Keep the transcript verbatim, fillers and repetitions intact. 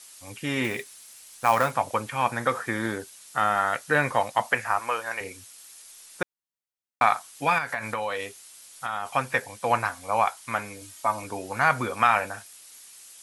ของที่เราทั้งสองคนชอบนั่นก็คืออ่าเรื่องของ Oppenheimer นั่นเองว่ากันโดยอ่าคอนเซปต์ของตัวหนังแล้วอ่ะมันฟังดูน่าเบื่อมากเลยนะ